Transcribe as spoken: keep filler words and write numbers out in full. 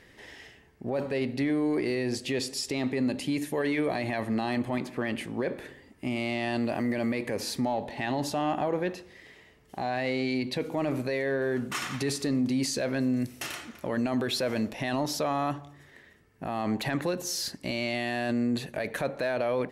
What they do is just stamp in the teeth for you. I have nine points per inch rip, and I'm going to make a small panel saw out of it. I took one of their Diston D seven or number seven panel saw um, templates, and I cut that out.